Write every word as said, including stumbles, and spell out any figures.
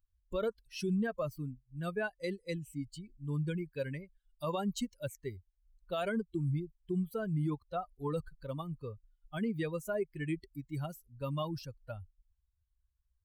परत शून्यापासून नव्या एलएलसीची नोंदणी करणे अवांछित असते, कारण तुम्ही तुमचा नियोक्ता ओळख क्रमांक आणि व्यवसाय क्रेडिट इतिहास गमावू शकता.